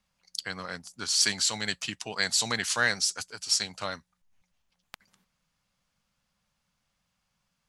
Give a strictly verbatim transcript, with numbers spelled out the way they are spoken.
you know, and just seeing so many people and so many friends at, at the same time.